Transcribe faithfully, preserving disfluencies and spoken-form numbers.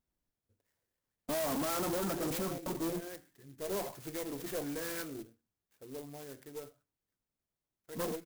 اه ما انا بقول لك انا شايف برضه ايه. هناك انت رحت في جبل وفي شلال شلال ميه كده، فاكر برضه